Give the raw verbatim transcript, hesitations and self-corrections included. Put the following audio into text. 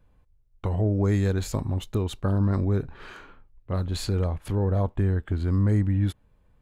the whole way yet. It's something I'm still experimenting with, but I just said I'll throw it out there because it may be useful.